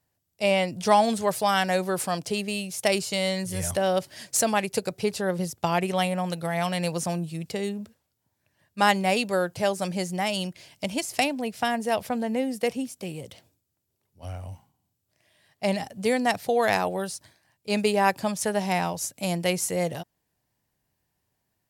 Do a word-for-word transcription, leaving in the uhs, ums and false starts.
and drones were flying over from T V stations and yeah. stuff. Somebody took a picture of his body laying on the ground, and it was on YouTube. My neighbor tells him his name, and his family finds out from the news that he's dead. Wow. And during that four hours, M B I comes to the house, and they said,